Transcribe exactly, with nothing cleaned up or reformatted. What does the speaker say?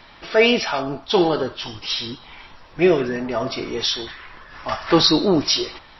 非常重要的主题，没有人了解耶稣啊，都是误解。